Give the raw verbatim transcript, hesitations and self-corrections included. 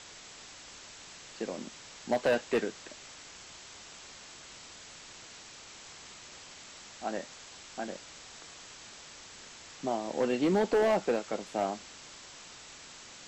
ジローに。またやってるって。あれ、あれ。まあ、俺リモートワークだからさ、